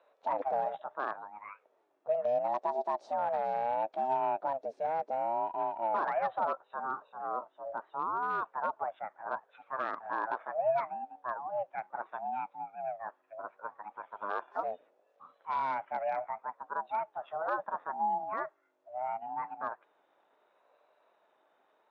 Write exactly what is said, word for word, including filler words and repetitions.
Certo, riesco a farlo, quindi nella tua situazione che quanti siete? Eh, eh. Allora, io sono, sono, sono, sono da solo, però poi certo, ci sarà la, la famiglia di Paolo, certo la famiglia che lo ascolta di questo palazzo, sì. eh, che rientra in questo progetto, c'è un'altra famiglia eh, di Nanni Marchi.